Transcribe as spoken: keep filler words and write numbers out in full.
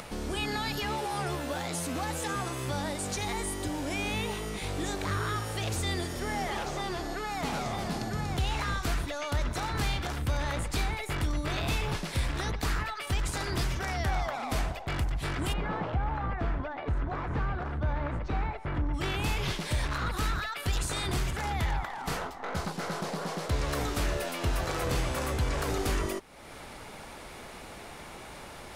We're not your one of us. What's all of us? Just do it. Look how I'm fixing the thrill. Get on the floor, don't make a fuss. Just do it. Look how I'm fixing the thrill. We're not your one of us. What's all of us? Just do it. Uh-huh, I'm fixing the thrill.